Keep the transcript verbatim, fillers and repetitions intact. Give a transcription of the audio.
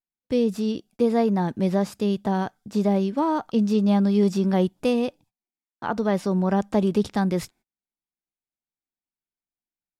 ページデザイナー目指していた時代はエンジニアの友人がいてアドバイスをもらったりできたんです。